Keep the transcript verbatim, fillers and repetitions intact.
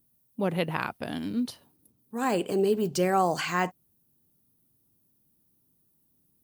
what had happened. Right. And maybe Daryl had